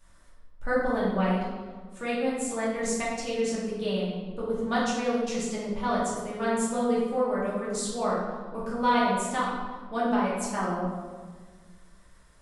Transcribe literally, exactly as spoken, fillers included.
Purple and white, fragrant, slender spectators of the game, but with much real interest in the pellets as they run slowly forward over the sward, or collide and stop, one by its fellow.